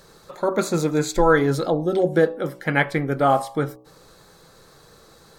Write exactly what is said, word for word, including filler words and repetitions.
The purposes of this story is a little bit of connecting the dots with